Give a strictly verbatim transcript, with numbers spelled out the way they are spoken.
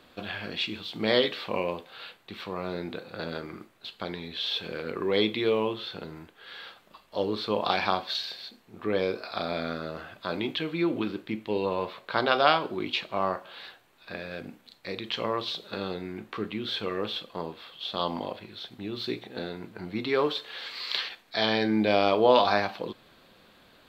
She has made for different um, Spanish uh, radios, and also I have read uh, an interview with the people of Canada, which are um, editors and producers of some of his music and, and videos. And uh, well, I have also